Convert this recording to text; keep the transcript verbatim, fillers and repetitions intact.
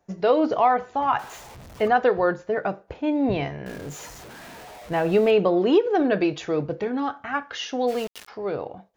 those are thoughts. In other words, they're opinions. Now, you may believe them to be true, but they're not actually true.